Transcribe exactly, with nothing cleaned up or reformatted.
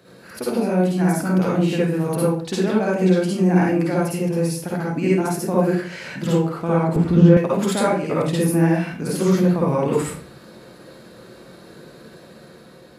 Co to za rodzina, skąd oni się wywodzą? Czy droga tej rodziny na emigrację to jest taka jedna z typowych dróg Polaków, którzy opuszczali ojczyznę z różnych powodów?